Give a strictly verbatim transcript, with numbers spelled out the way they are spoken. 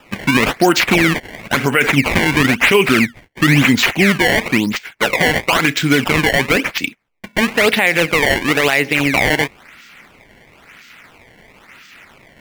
to their sports teams and preventing transgender children from using school bathrooms that corresponded to their gender identity. I'm so tired of utilizing